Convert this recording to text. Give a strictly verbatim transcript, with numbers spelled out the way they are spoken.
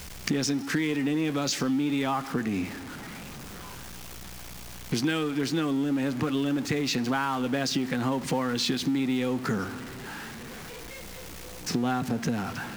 He hasn't created any of us for mediocrity. There's no, there's no limit. He has put limitations. Wow, the best you can hope for is just mediocre. Let's laugh at that.